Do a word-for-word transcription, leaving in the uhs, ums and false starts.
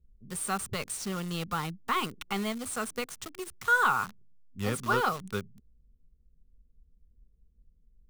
the suspects to a nearby bank, and then the suspects took his car yep, as well. The, the